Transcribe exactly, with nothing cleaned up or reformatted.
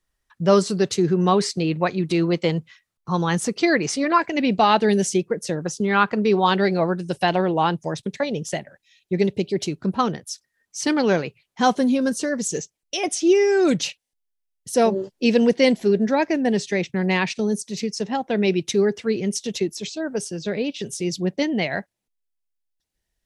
Those are the two who most need what you do within Homeland Security. So you're not going to be bothering the Secret Service, and you're not going to be wandering over to the Federal Law Enforcement Training Center. You're going to pick your two components. Similarly, Health and Human Services, it's huge. So mm-hmm. even within Food and Drug Administration or National Institutes of Health, there may be two or three institutes or services or agencies within there.